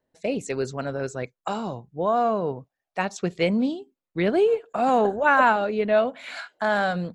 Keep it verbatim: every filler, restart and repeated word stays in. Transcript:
face. It was one of those like, oh, whoa, that's within me? Really? Oh, wow. You know? Um,